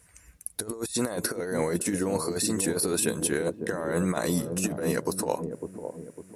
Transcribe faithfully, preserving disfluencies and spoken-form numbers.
德罗西奈特认为剧中核心角色的选角让人满意，剧本也不错。